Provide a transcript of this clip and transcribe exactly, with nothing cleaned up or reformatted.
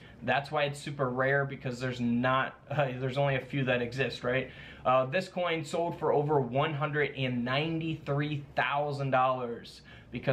That's why it's super rare, because there's not, uh, there's only a few that exist, right? Uh, this coin sold for over one hundred ninety-three thousand dollars because